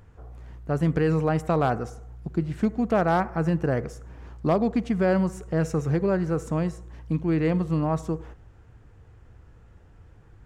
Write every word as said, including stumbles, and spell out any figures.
das empresas lá instaladas, o que dificultará as entregas. Logo que tivermos essas regularizações, incluiremos no nosso